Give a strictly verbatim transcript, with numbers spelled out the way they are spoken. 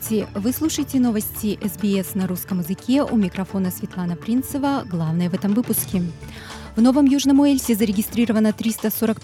Здравствуйте! Вы слушаете новости эс би эс на русском языке. У микрофона Светлана Принцева. Главное в этом выпуске. В Новом Южном Уэльсе зарегистрировано триста сорок